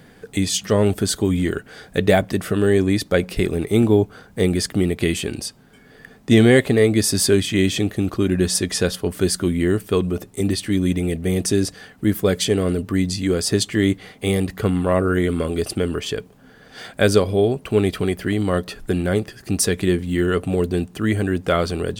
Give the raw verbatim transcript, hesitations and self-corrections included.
A Strong Fiscal Year, adapted from a release by Caitlin Ingle, Angus Communications. The American Angus Association concluded a successful fiscal year filled with industry-leading advances, reflection on the breed's U S history, and camaraderie among its membership. As a whole, twenty twenty-three marked the ninth consecutive year of more than three hundred thousand registrations.